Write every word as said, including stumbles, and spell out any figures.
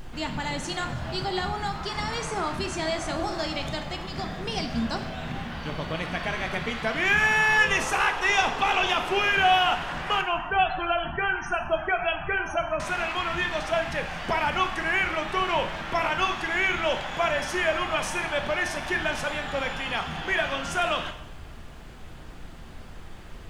Días Palavecino, y con la uno, quien a veces oficia de segundo director técnico, Miguel Pinto. Yojo con esta carga que pinta bien, exacto, Díaz Palo y afuera. Manotazo, le alcanza a tocar, le alcanza a rozar el mono Diego Sánchez. Para no creerlo, Toro, para no creerlo. Parecía el uno a cero, me parece que el lanzamiento de esquina. Mira Gonzalo.